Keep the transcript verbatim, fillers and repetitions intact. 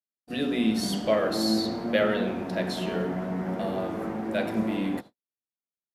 really sparse, barren texture uh, that can be